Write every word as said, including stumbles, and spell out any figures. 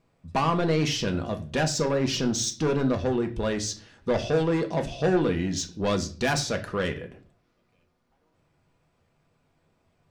abomination of desolation stood in the holy place. The Holy of Holies was desecrated.